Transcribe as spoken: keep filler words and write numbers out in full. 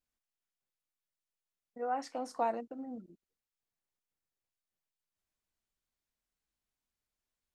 Eu acho que é uns quarenta minutos.